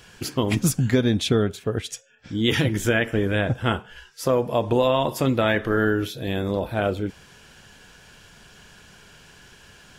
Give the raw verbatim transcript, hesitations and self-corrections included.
So some good insurance first. Yeah, exactly that, huh? So uh, blowouts on diapers and a little hazard.